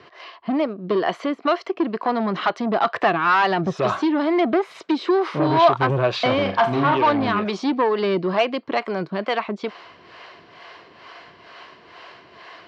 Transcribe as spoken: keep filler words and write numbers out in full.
هن بالأساس ما بفتكر بيكونوا منحطين بأكتر عالم، بس صح. بيصيروا هن بس بيشوفوا أص... ايه أصحابهم عم بيجيبوا أولاد وهيدي بريجننت وهيدي رح تجيب